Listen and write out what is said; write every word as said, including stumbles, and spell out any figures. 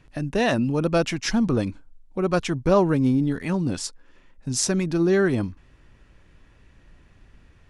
And then, what about your trembling? What about your bell ringing in your illness and semi-delirium?